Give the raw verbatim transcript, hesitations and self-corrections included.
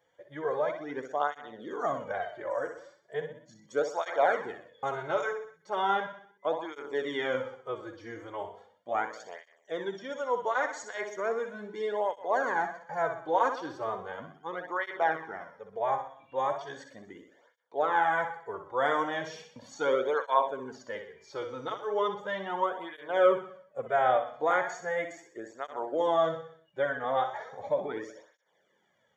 you are likely to find in your own backyard, and just like I did. On another time, I'll do a video of the juvenile black snake. And the juvenile black snakes, rather than being all black, have blotches on them on a gray background. The blotches can be black or brownish, so they're often mistaken. So the number one thing I want you to know about black snakes is, number one, they're not always